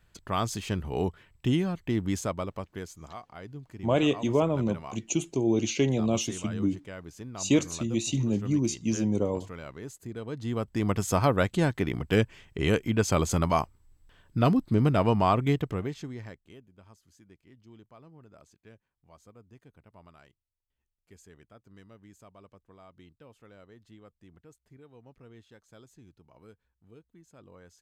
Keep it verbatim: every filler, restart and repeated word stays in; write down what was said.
transition ho T R T visa බලපත්‍රය සඳහා අයදුම් කිරීම. Мария Ивановна предчувствовала решение нашей судьбы. Сердце ее сильно билось и замирало. ස්ථිරව ජීවත් වීමට සහ රැකියා කිරීමට එය ඉඩ සලසනවා. නමුත් මෙම නව මාර්ගයට ප්‍රවේශ විය හැක්කේ දෙදහස් විසි දෙකේ ජූලි පළමුවනදා සිට වසර දෙකකට පමණයි. කෙසේ වෙතත් මෙම වීසා බලපත්‍රලාභීන්ට ඔස්ට්‍රේලියාවේ ජීවත් වීමට ස්ථිරවම ප්‍රවේශයක් සැලසිය යුතු බව Work Visa Lawyers